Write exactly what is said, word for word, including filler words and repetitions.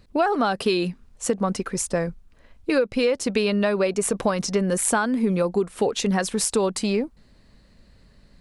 "Well, Marquis," said Monte Cristo, "you appear to be in no way disappointed in the son whom your good fortune has restored to you."